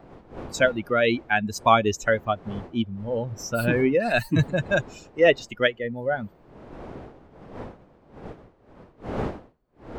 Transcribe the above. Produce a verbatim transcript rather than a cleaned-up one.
certainly great, and the spiders terrified me even more. So yeah, yeah, just a great game all round.